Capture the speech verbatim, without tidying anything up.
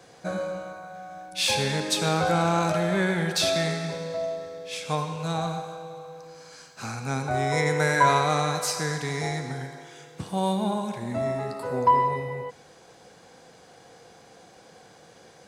십자가를 지셨나 하나님의 아들임을 버리고